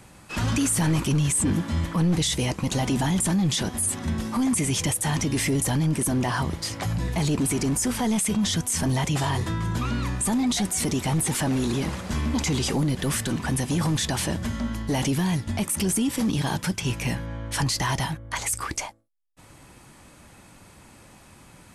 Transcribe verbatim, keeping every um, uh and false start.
Die Sonne genießen. Unbeschwert mit Ladival Sonnenschutz. Holen Sie sich das zarte Gefühl sonnengesunder Haut. Erleben Sie den zuverlässigen Schutz von Ladival. Sonnenschutz für die ganze Familie. Natürlich ohne Duft und Konservierungsstoffe. Ladival, exklusiv in Ihrer Apotheke. Von Stada. Alles Gute.